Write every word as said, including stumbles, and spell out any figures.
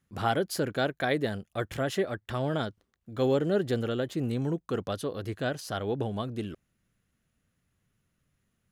भारत सरकार कायद्यान अठराशें अठ्ठावणांत गव्हर्नर जनरलाची नेमणूक करपाचो अधिकार सार्वभौमाक दिल्लो.